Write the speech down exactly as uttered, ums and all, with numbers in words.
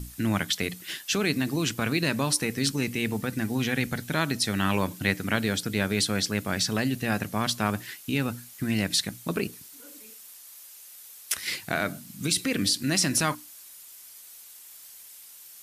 norakstīt. Šorīt ne gluži par vidē balstītu izglītību, bet ne gluži arī par tradicionālo. Rietumu radio studijā viesojas Liepājas Leļu teātra pārstāve Ieva Kmiļevska. Labrīt! Uh, vispirms, nesen sāk